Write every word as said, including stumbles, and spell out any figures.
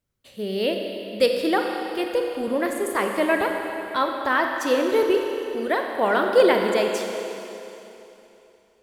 ହେ, ଦେଖିଲ କେତେ ପୁରୁଣା ସେ ସାଇକେଲଟା, ଆଉ ତା ଚେନ୍‌ରେ ବି ପୂରା କଳଙ୍କି ଲାଗିଯାଇଛି।